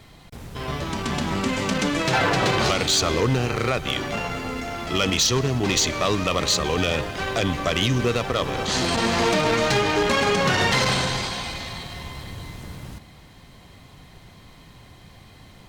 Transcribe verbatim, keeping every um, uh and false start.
Barcelona Ràdio, l'emissora municipal de Barcelona en període de proves.